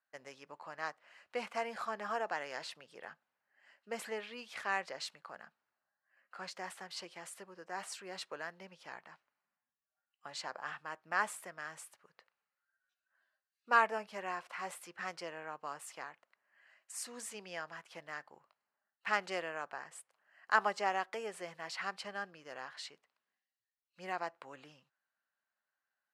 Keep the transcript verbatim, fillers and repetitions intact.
زندگی بکند بهترین خانه ها را برایش میگیرم. مثل ریگ خرجش میکنم. کاش دستم شکسته بود و دست رویش بلند نمی کردم. آن شب احمد مست مست بود. مردان که رفت هستی پنجره را باز کرد. سوزی می آمد که نگو. پنجره را بست. اما جرقه ذهنش همچنان می درخشید. می رود بولینگ.